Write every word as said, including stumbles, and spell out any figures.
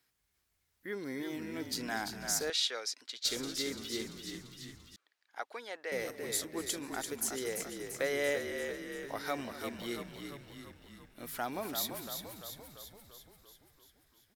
Wimuwin no gyina Seychelles nkyekyɛmu de bie. Akonya dɛ osubotum afete yɛ bɛyɛ ɔhamu ebie. Mframa msu.